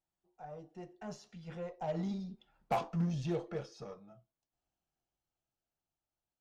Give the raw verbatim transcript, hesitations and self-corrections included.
a été inspiré Ali par plusieurs personnes.